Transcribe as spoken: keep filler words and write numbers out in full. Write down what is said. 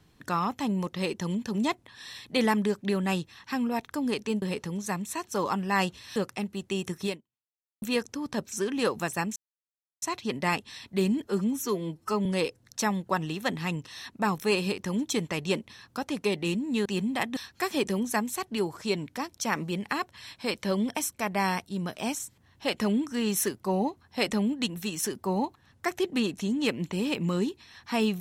có thành một hệ thống thống nhất. Để làm được điều này, hàng loạt công nghệ tiên từ hệ thống giám sát dầu online được en pê tê thực hiện. Việc thu thập dữ liệu và giám sát hiện đại đến ứng dụng công nghệ trong quản lý vận hành, bảo vệ hệ thống truyền tải điện có thể kể đến như tiến đã được các hệ thống giám sát điều khiển các trạm biến áp, hệ thống ét xê a đê a i em ét, hệ thống ghi sự cố, hệ thống định vị sự cố, các thiết bị thí nghiệm thế hệ mới hay